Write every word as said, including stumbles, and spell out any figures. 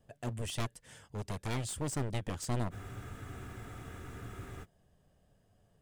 à Bouchette. Au total, soixante-deux personnes ont